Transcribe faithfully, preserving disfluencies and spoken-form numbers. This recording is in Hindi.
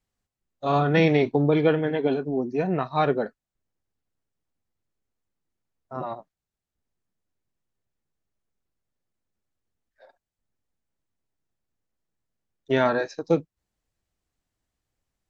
आ, नहीं नहीं, कुंभलगढ़ मैंने गलत बोल दिया, नाहरगढ़। हाँ। यार ऐसे तो